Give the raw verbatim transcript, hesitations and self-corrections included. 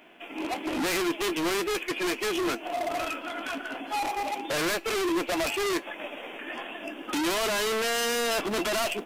Δεν λοιπόν τις βοήθειες και συνεχίζουμε. Ελεύθερος Κωνσταντασίλης. Η ώρα είναι, έχουμε περάσει